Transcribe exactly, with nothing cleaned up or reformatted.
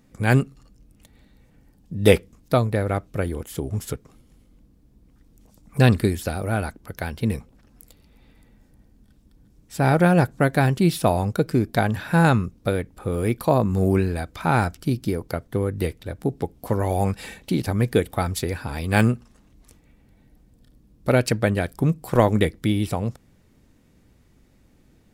นั้นเด็กต้องได้รับประโยชน์สูงสุดนั่นคือสาระหลักประการที่หนึ่งสาระหลักประการที่สองก็คือการห้ามเปิดเผยข้อมูลและภาพที่เกี่ยวกับตัวเด็กและผู้ปกครองที่ทำให้เกิดความเสียหายนั้นพระราชบัญญัติคุ้มครองเด็กปีสอง